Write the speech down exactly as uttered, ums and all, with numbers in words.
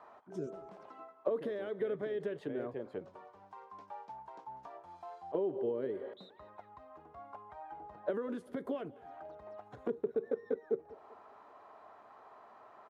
Okay, I'm gonna pay attention now. Pay attention. Oh boy. Everyone just pick one.